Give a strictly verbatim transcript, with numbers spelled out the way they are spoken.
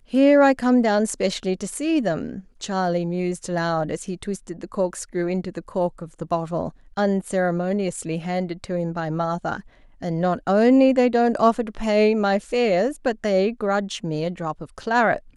"Here I come down specially to see them," Charlie mused aloud as he twisted the corkscrew into the cork of the bottle, unceremoniously handed to him by Martha. "And not only they don't offer to pay my fares, but they grudge me a drop of claret."